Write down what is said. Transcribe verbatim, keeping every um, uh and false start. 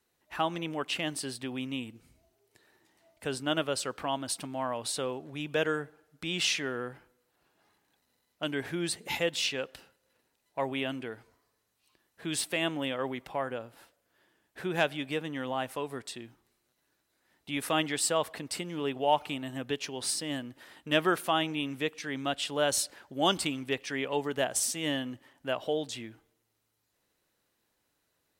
How many more chances do we need? Because none of us are promised tomorrow. So we better be sure under whose headship are we under? Whose family are we part of? Who have you given your life over to? Do you find yourself continually walking in habitual sin, never finding victory, much less wanting victory over that sin that holds you?